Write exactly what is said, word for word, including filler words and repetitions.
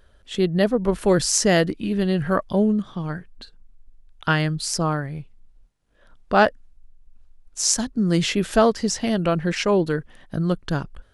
She had never before said, even in her own heart, "I am sorry." But suddenly she felt his hand on her shoulder and looked up.